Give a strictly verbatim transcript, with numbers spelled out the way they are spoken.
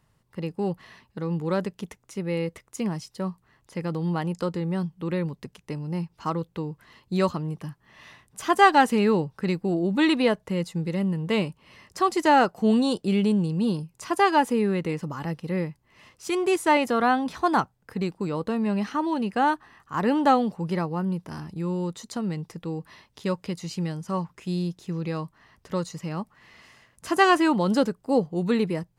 그리고 여러분 몰아듣기 특집의 특징 아시죠? 제가 너무 많이 떠들면 노래를 못 듣기 때문에 바로 또 이어갑니다. 찾아가세요. 그리고 오블리비아테 준비를 했는데 청취자 공이일이 님이 찾아가세요에 대해서 말하기를 신디사이저랑 현악 그리고 여덟 명의 하모니가 아름다운 곡이라고 합니다. 요 추천 멘트도 기억해 주시면서 귀 기울여 들어주세요. 찾아가세요 먼저 듣고 오블리비아테